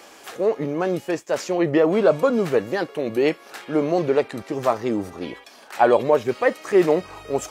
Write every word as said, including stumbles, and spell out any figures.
feront une manifestation. Eh bien oui, la bonne nouvelle vient de tomber. Le monde de la culture va réouvrir. Alors moi, je ne vais pas être très long. On se